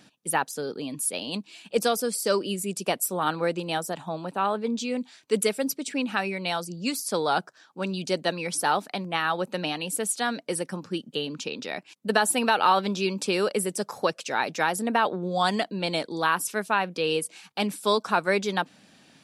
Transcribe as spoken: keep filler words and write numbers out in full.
is absolutely insane. It's also so easy to get salon-worthy nails at home with Olive and June. The difference between how your nails used to look when you did them yourself and now with the Mani system is a complete game changer. The best thing about Olive and June too is it's a quick dry. Dries in about one minute, lasts for five days, and full coverage in up